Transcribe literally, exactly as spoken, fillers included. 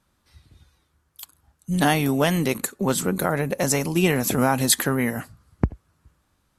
Nieuwendyk was regarded as a leader throughout his career.